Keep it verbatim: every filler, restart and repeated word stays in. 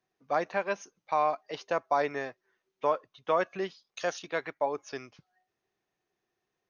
Weiteres Paar echter Beine, die deutlich kräftiger gebaut sind.